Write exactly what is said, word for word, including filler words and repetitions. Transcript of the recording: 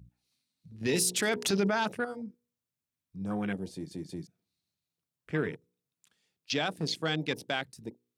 This trip to the bathroom, no one ever sees, sees, sees. Period. Jeff, his friend, gets back to the